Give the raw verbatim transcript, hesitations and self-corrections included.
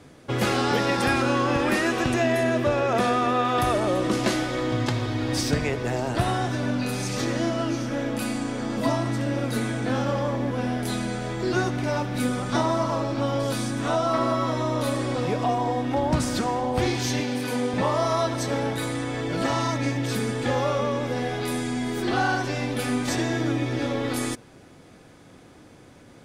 When you're down with the devil, sing it now. Mother's children wandering nowhere. Look up, you're almost home. You're almost home. Reaching for water, longing to go there, flooding into your